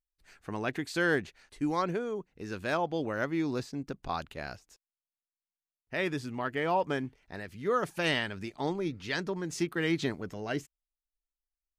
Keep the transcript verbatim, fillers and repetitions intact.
From Electric Surge, Two on Who is available wherever you listen to podcasts. Hey, this is Mark A. Altman, and if you're a fan of the only gentleman secret agent with a license